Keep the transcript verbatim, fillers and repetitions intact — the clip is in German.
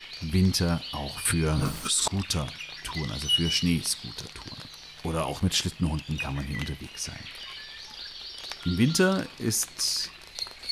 Winter auch für Scooter-Touren, also für Schneescooter-Touren. Oder auch mit Schlittenhunden kann man hier unterwegs sein. Im Winter ist